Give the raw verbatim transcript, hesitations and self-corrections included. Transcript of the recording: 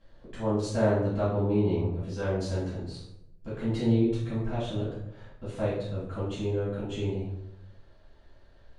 to understand the double meaning of his own sentence, but continued to compassionate the fate of Concino Concini.